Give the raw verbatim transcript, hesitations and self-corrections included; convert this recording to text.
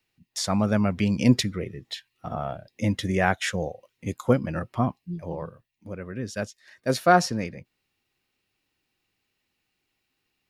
some of them are being integrated uh, into the actual equipment or pump mm-hmm. or whatever it is. That's that's fascinating.